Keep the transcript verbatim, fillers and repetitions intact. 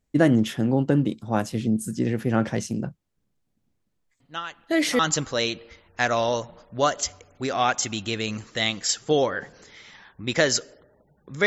一旦你成功登顶的话，其实你自己是非常开心的。Not contemplate at all what we ought to be giving thanks for, because